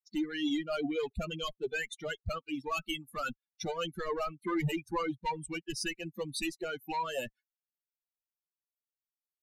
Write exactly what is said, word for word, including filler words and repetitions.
Stereo You Know Will coming off the back straight. Pumpy's Luck in front. Trying for a run through. He throws Bondsweet to second from Cisco Flyer.